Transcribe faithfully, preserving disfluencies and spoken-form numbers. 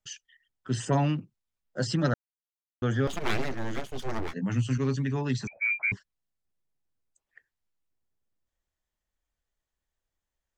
que são acima da. Eles são mais, eles já são acima da média, mas não são jogadores individualistas.